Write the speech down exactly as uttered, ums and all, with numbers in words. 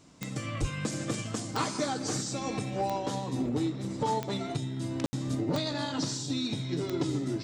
I got someone waiting for me when I see her.